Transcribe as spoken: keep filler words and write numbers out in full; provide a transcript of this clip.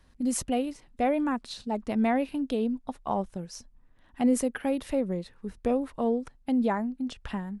It is played very much like the American game of authors, and is a great favorite with both old and young in Japan.